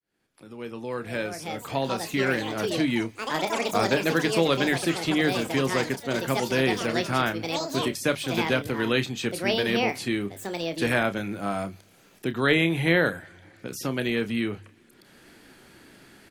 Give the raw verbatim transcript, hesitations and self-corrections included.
The way the Lord has, the Lord has uh, called, called us here and uh, to you. Uh, that never gets old. Uh, that never gets old. I've been here sixteen years, and it feels like it's been a couple days every time, with the exception of the depth of relationships we've been able to to have, and uh, the graying hair that so many of you